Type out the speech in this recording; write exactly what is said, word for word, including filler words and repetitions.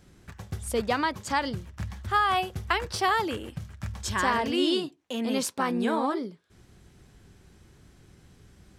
Se llama Charlie. Hi, I'm Charlie. Charlie, en, en español. español.